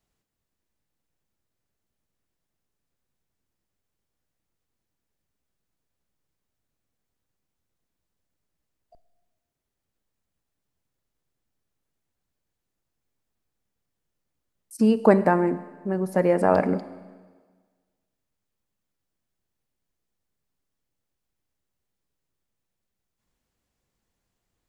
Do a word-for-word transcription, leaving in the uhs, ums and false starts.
Sí, cuéntame, me gustaría saberlo.